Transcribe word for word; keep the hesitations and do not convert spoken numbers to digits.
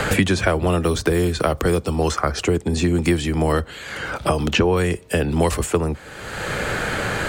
If you just have one of those days, I pray that the Most High strengthens you and gives you more um, joy and more fulfilling